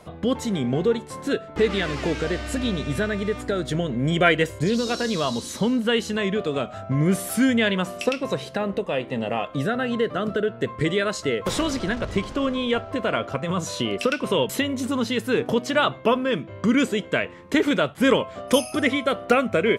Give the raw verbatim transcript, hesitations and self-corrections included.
墓地に戻りつつペディアの効果で次にイザナギで使う呪文にばいです。ズーム型にはもう存在しないルートが無数にあります。それこそ悲嘆とか相手ならイザナギでダンタルってペディア出して正直なんか適当にやってたら勝てますし、それこそ先日の シーエス こちら盤面ブルースいち体手札ゼロトップで引いたダンタル